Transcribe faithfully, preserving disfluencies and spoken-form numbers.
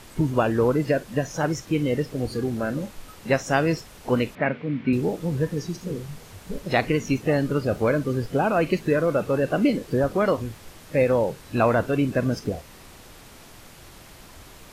tus valores, ya, ya sabes quién eres como ser humano, ya sabes conectar contigo, oh, ya creciste, ya creciste dentro hacia afuera, entonces claro, hay que estudiar oratoria también, estoy de acuerdo, sí. Pero la oratoria interna es clave.